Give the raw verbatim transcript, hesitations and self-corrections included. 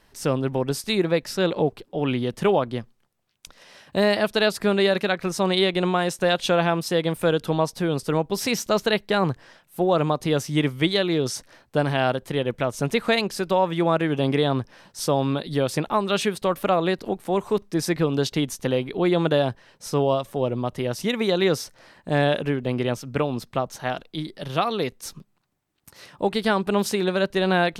sönder både styrväxel och oljetråg. Efter det så kunde Jerker Axelsson i egen majestät köra hem segern före Thomas Tunström, och på sista sträckan får Mattias Jirvelius den här tredjeplatsen till skänks av Johan Rudengren, som gör sin andra tjuvstart för rallyt och får sjuttio sekunders tidstillägg, och i och med det så får Mattias Jirvelius eh, Rudengrens bronsplats här i rallyt. Och i kampen om silveret i den här